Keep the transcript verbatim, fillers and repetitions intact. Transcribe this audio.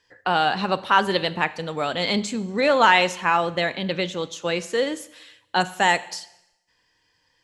uh, have a positive impact in the world, and, and to realize how their individual choices affect